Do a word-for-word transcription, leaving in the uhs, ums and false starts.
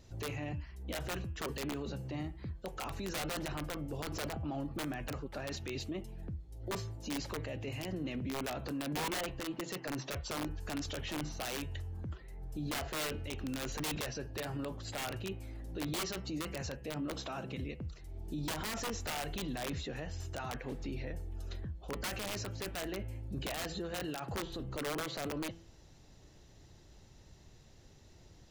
हैं या फिर छोटे भी हो सकते हैं। तो काफी ज्यादा जहां पर बहुत ज्यादा अमाउंट में मैटर होता है स्पेस में, उस चीज को कहते हैं नेब्यूला। तो नेब्यूला एक तरीके से कंस्ट्रक्शन कंस्ट्रक्शन साइट या फिर एक नर्सरी कह सकते हैं हम लोग स्टार की। तो ये सब चीजें कह सकते हैं हम लोग स्टार के लिए। यहाँ से स्टार की लाइफ जो है स्टार्ट होती है। होता क्या है, सबसे पहले गैस जो है लाखों करोड़ों सालों में